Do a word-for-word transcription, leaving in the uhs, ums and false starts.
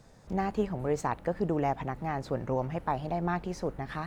หน้าที่ของบริษัทก็คือดูแลพนักงานส่วนรวมให้ไปให้ได้มากที่สุดนะคะ